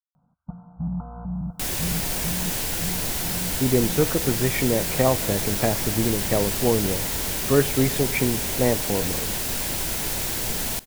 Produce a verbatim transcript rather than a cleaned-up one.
He then took a position at Caltech in Pasadena, California, first researching plant hormones.